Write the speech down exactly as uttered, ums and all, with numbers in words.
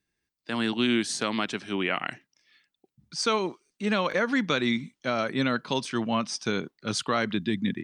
then we lose so much of who we are. So, you know, everybody uh, in our culture wants to ascribe to dignity.